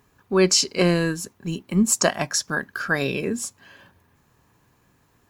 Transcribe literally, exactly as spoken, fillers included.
which is the Insta expert craze.